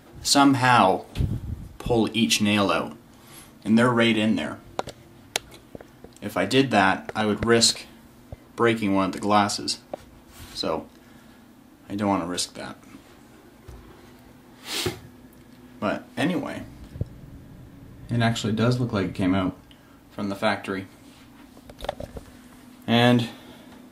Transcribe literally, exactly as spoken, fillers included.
somehow pull each nail out, and they're right in there. If I did that, I would risk breaking one of the glasses, so I don't want to risk that. But anyway, it actually does look like it came out from the factory. And